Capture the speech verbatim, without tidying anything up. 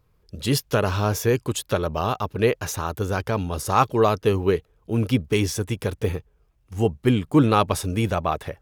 جس طرح سے کچھ طلباء اپنے اساتذہ کا مذاق اڑاتے ہوئے ان کی بے عزتی کرتے ہیں وہ بالکل ناپسندیدہ بات ہے۔